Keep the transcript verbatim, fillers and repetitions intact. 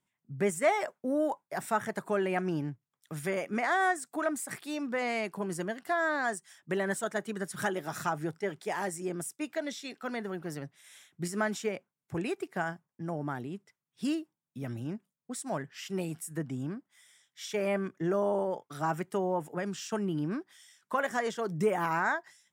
בזה הוא הפך את הכל לימין, ומאז כולם משחקים בכל מיני מרכז, בלנסות להתאים את עצמך לרחב יותר, כי אז יהיה מספיק אנשים, כל מיני דברים כזה. בזמן שפוליטיקה נורמלית היא ימין ושמאל, שני צדדים, שהם לא רע וטוב, או הם שונים, כל אחד יש לו דעה,